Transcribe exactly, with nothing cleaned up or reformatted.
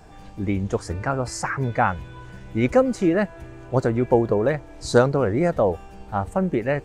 連續成交咗三間。而今次咧，我就要報道咧，上到嚟呢一度啊，分別咧